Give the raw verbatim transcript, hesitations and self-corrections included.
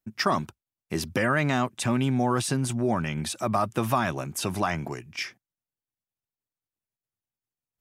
Trump is bearing out Toni Morrison's warnings about the violence of language.